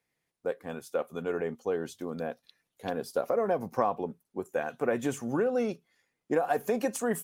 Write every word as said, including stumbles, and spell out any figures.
that kind of stuff, and the Notre Dame players doing that kind of stuff. I don't have a problem with that, but I just really, you know, I think it's